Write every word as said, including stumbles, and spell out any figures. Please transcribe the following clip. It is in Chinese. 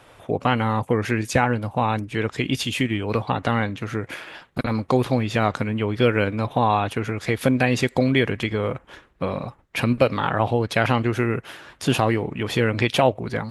伙伴啊，或者是家人的话，你觉得可以一起去旅游的话，当然就是跟他们沟通一下，可能有一个人的话，就是可以分担一些攻略的这个呃成本嘛，然后加上就是至少有有些人可以照顾这样。